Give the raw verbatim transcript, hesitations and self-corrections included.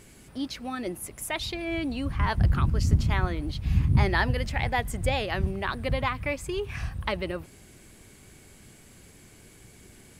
Each one in succession, you have accomplished the challenge. And I'm gonna try that today. I'm not good at accuracy. I've been a